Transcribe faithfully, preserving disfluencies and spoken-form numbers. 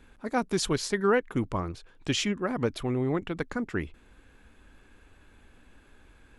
I got this with cigarette coupons to shoot rabbits when we went to the country.